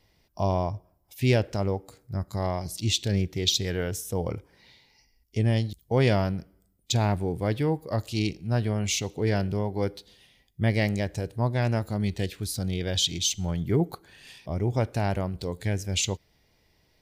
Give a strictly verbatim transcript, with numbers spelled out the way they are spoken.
a fiataloknak az istenítéséről szól. Én egy olyan csávó vagyok, aki nagyon sok olyan dolgot megengedhet magának, amit egy húsz éves is mondjuk. A ruhatáramtól kezdve sok